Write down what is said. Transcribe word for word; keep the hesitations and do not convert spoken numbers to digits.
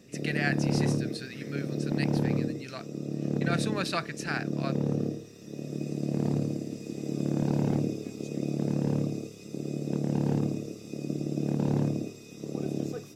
to get it out to your system so that you move on to the next thing, and then you're like, you know, it's almost like a tap. I,